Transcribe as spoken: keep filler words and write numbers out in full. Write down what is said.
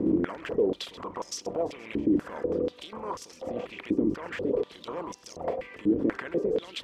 Landsport verpasst Vielfalt. Immer so ein Sieg mit dem Samstag über Mittag. Hören können Sie